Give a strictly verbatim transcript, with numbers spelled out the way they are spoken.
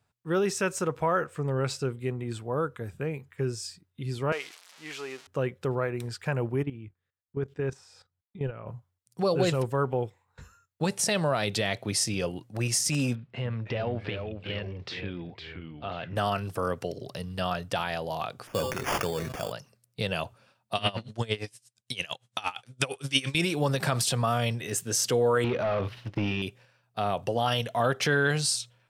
really sets it apart from the rest of Gindey's work, I think, because he's right. Usually, like, the writing is kind of witty. With this, you know, well, there's with, no verbal. With Samurai Jack, we see a we see him delving, delving into, into uh, non-verbal and non-dialogue focused storytelling. You know, um, with you know, uh, the the immediate one that comes to mind is the story of the uh, blind archers